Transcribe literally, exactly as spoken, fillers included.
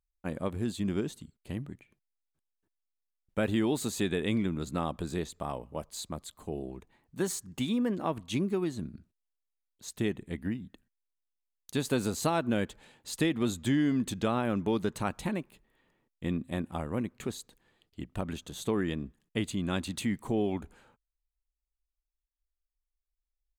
of his university, Cambridge. But he also said that England was now possessed by what Smuts called this demon of jingoism. Stead agreed. Just as a side note, Stead was doomed to die on board the Titanic. In an ironic twist, he had published a story in eighteen ninety-two called